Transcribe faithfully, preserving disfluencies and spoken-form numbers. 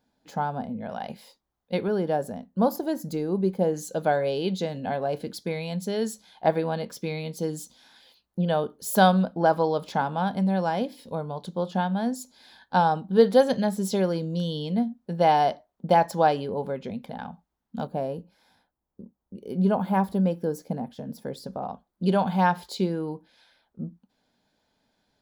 trauma in your life. It really doesn't. Most of us do because of our age and our life experiences. Everyone experiences, you know, some level of trauma in their life or multiple traumas. Um, but it doesn't necessarily mean that that's why you overdrink now. Okay. You don't have to make those connections, first of all. You don't have to